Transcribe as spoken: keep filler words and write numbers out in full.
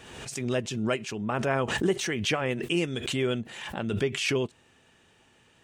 Casting legend Rachel Maddow, literary giant Ian McEwan, and The Big Short